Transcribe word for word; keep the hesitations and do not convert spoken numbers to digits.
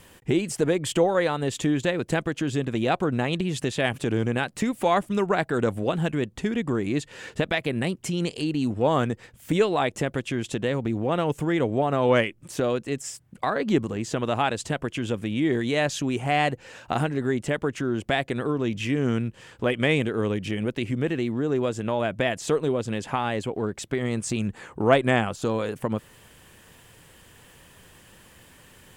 Heat's the big story on this Tuesday, with temperatures into the upper nineties this afternoon and not too far from the record of one hundred two degrees set back in nineteen eighty-one. Feel like temperatures today will be one oh three to one oh eight. So it's arguably some of the hottest temperatures of the year. Yes, we had one hundred degree temperatures back in early June, late May into early June, but the humidity really wasn't all that bad. Certainly wasn't as high as what we're experiencing right now. So from a